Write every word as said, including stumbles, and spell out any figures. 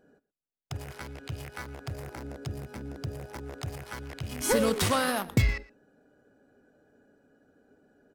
C'est notre heure.